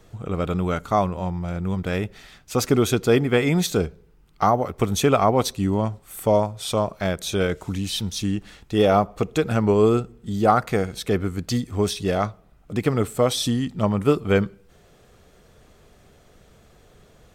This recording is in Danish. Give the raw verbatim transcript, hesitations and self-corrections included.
eller hvad der nu er krav om nu om dagen, så skal du sætte dig ind i hver eneste arbejde, potentielle arbejdsgiver, for så at uh, kunne ligesom sige, det er på den her måde, jeg kan skabe værdi hos jer. Og det kan man jo først sige, når man ved, hvem